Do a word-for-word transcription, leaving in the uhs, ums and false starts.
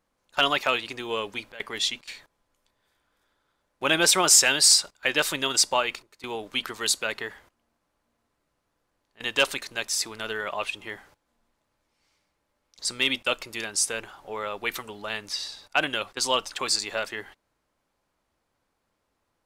Kind of like how you can do a weak back rear Sheik. When I mess around with Samus, I definitely know in the spot you can do a weak reverse back air. And it definitely connects to another option here. So maybe Duck can do that instead, or uh, wait for him to land. I don't know, there's a lot of choices you have here.